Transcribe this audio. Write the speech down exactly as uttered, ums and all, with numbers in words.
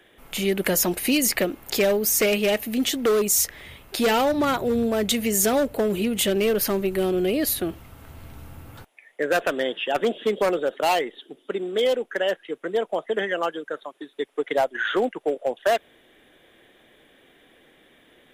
de Educação Física, que é o C R F vinte e dois, que há uma, uma divisão com o Rio de Janeiro, se não me engano, não é isso? Exatamente. Há vinte e cinco anos atrás, o primeiro C R E F, o primeiro Conselho Regional de Educação Física, que foi criado junto com o CONFEP,